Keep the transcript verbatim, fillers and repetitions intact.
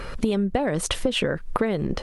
The embarrassed Fisher grinned.